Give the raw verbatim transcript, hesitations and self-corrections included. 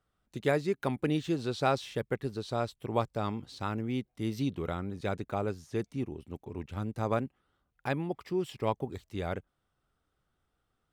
تِکیٛازِ کمپنی چھِ زٕساس شے پیٹھٕ زٕساس تٔرۄَہ تام ثانوی تیزی دوران زِیٛادٕ کالَس ذٲتی روزنُک رجحان تھاوان، اَمی مۄکھٕ چھُ سٹاکُک اختیار